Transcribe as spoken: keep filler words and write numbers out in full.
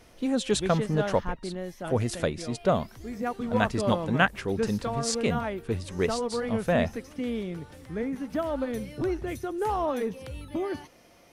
He has just come from the tropics, for his face is dark, and that is not the natural tint of his skin, for his wrists are fair. Ladies and gentlemen, please make some noise for